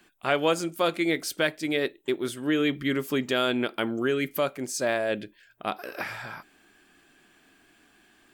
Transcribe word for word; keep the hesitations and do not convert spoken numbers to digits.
I wasn't fucking expecting it. It was really beautifully done. I'm really fucking sad. Uh,